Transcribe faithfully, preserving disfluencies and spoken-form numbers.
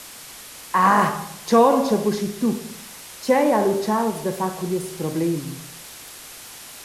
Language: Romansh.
Ah, tschontscha buca schi tup, tgei ha lu tschals da far cun nies problem?